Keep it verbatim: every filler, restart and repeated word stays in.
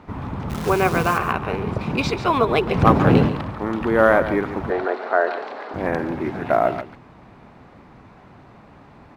whenever that happens. You should film the lake, they felt pretty. We are at beautiful Green Lake Park, and these are dogs.